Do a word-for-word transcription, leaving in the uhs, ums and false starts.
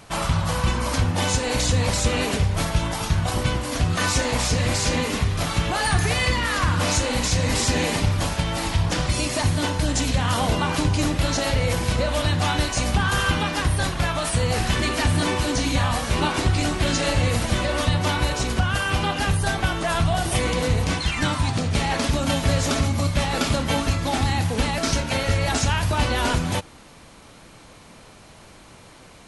Shake, shake, shake. Shake, shake, shake. Maravilha! Shake, shake, shake. Insertando candial, batuque no canjerê. Eu vou levar meu timbal, marcação pra você. Insertando candial, batuque no canjerê. Eu vou levar meu timbal, tocar samba pra você. Não fico quieto quando vejo no boteco tamborim com eco, eco, cheguei a chacoalhar.